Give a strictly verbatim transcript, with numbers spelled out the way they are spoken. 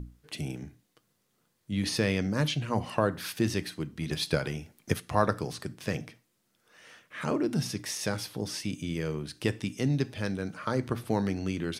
team, you say, imagine how hard physics would be to study if particles could think. How do the successful C E Os get the independent, high-performing leaders